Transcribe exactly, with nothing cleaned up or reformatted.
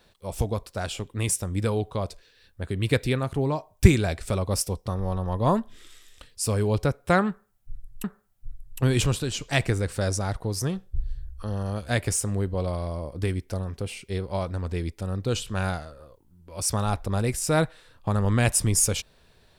a fogadtatások, néztem videókat, meg hogy miket írnak róla, tényleg felakasztottam volna magam, szóval jól tettem, és most és elkezdek felzárkozni, elkezdtem újból a David Tennantos, a, nem a David Tennantost, mert azt már láttam elégszer, hanem a Matt Smith-es